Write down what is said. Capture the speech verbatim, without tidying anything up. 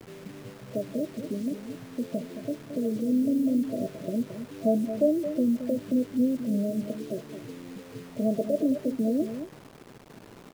Tapi begini tidak seperti yang memanfaatkan handphone dan sosmednya dengan tepat. Dengan tepat maksudnya